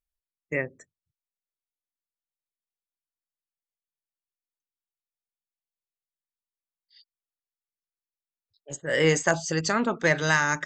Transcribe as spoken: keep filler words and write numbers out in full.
Certo. È sta- è stato selezionato per la